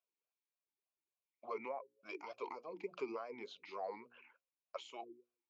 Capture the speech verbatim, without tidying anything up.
Well, no, I, I don't. I don't think the line is drawn. So